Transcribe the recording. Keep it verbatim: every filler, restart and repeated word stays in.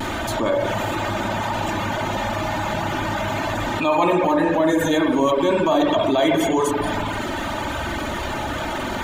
square. Now one important point is here, work done by applied force